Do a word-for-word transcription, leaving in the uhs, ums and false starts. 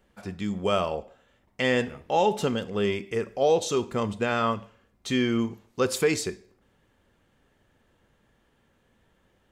to do well. And ultimately, it also comes down to, let's face it,